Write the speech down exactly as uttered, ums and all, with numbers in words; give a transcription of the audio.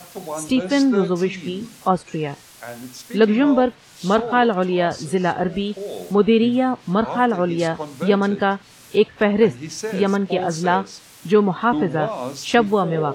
ستيفن روزوفشكي أستريا. Luxembourg मरखा अल-उलिया जिला अरबी मुदीरिया मरखा अल-उलिया Yemen का एक फहरिस्त यमन के अजला जो मुहाफ़िज़ा शब्वा में